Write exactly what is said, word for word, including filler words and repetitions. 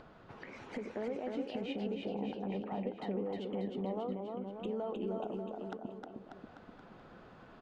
His early education began under private tutelage in Molo, Iloilo.